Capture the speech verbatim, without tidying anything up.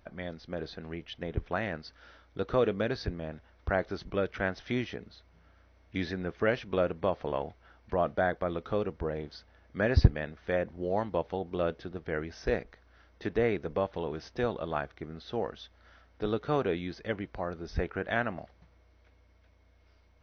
Man's medicine reached native lands, Lakota medicine men practiced blood transfusions. Using the fresh blood of buffalo brought back by Lakota braves, medicine men fed warm buffalo blood to the very sick. Today, the buffalo is still a life-giving source. The Lakota use every part of the sacred animal.